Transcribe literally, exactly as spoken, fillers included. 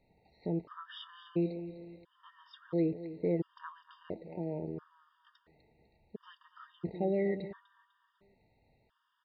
some shade, really thin, delicate, um, colored.